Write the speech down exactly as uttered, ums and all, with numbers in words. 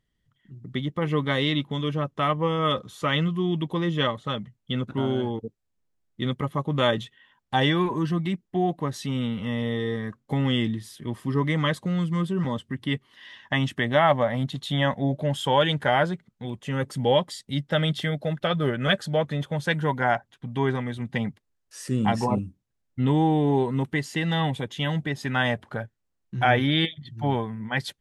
Eu peguei pra jogar ele quando eu já tava saindo do, do colegial, sabe? Indo Ah, pro, indo pra faculdade. Aí eu, eu joguei pouco, assim, é, com eles. Eu fu- joguei mais com os meus irmãos, porque a gente pegava, a gente tinha o console em casa, o, tinha o Xbox e também tinha o computador. No Xbox a gente consegue jogar, tipo, dois ao mesmo tempo. sim, Agora, sim. no, no P C não, só tinha um P C na época. Uhum. Aí, Uhum. tipo, mas tipo,